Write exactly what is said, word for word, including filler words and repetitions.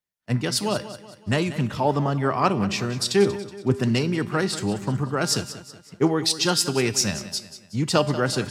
And guess what? Now you can call them on your auto insurance too with the Name Your Price tool from Progressive. It works just the way it sounds. You tell Progressive